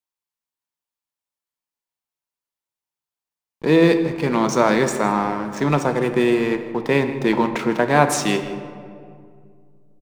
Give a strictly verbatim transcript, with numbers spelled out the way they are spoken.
E che no, sai, questa se una sa crede potente contro i ragazzi